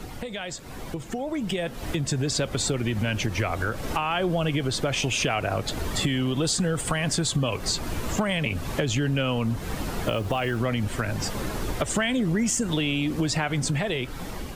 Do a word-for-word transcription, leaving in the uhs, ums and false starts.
Hey guys, before we get into this episode of The Adventure Jogger, I want to give a special shout out to listener Francis Motes, Franny, as you're known uh, by your running friends. Uh, Franny recently was having some headache